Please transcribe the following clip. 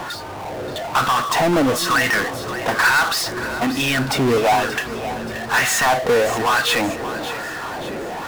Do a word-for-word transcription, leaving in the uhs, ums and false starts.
About ten minutes later, the cops and E M T arrived. I sat there watching.